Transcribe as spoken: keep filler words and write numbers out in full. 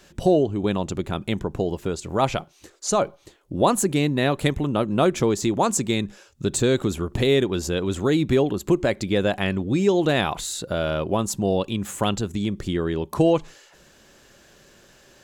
Paul, who went on to become Emperor Paul the First of Russia. So, once again, now Kempelen, no, no choice here. Once again, the Turk was repaired, it was uh, it was rebuilt, it was put back together and wheeled out uh, once more in front of the imperial court.